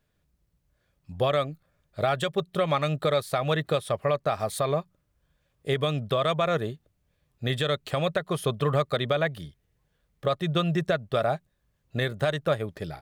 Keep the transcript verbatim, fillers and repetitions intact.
ବରଂ ରାଜପୁତ୍ରମାନଙ୍କର ସାମରିକ ସଫଳତା ହାସଲ ଏବଂ ଦରବାରରେ ନିଜର କ୍ଷମତାକୁ ସୁଦୃଢ଼ କରିବା ଲାଗି ପ୍ରତିଦ୍ୱନ୍ଦ୍ୱିତା ଦ୍ୱାରା ନିର୍ଦ୍ଧାରିତ ହେଉଥିଲା ।